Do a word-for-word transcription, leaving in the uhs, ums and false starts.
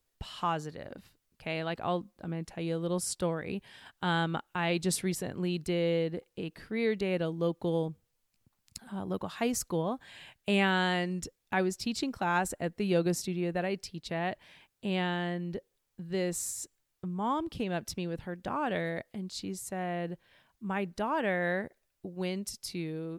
positive. Okay. Like I'll, I'm going to tell you a little story. Um, I just recently did a career day at a local, uh, local high school, and I was teaching class at the yoga studio that I teach at. And this mom came up to me with her daughter, and she said, my daughter went to